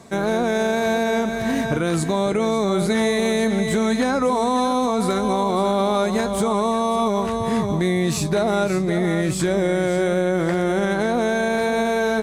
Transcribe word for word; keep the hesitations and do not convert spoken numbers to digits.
رزق و روزیم توی روزهای تو بیشتر میشه.